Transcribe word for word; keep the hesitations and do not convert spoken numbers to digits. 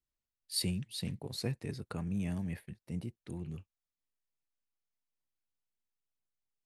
Sim, sim, com certeza. Caminhão, minha filha, tem de tudo.